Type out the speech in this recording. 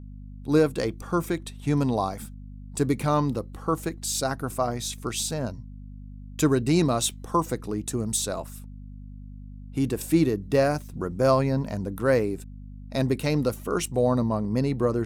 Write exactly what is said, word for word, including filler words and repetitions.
lived a perfect human life to become the perfect sacrifice for sin, to redeem us perfectly to Himself. He defeated death, rebellion, and the grave, and became the firstborn among many brothers